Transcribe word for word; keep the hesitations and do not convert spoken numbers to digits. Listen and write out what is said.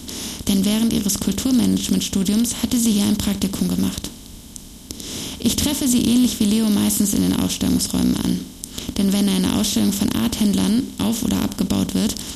Denn während ihres Kulturmanagementstudiums hatte sie hier ein Praktikum gemacht. Ich treffe sie ähnlich wie Leo meistens in den Ausstellungsräumen an. Denn wenn eine Ausstellung von Arthändlern auf- oder abgebaut wird,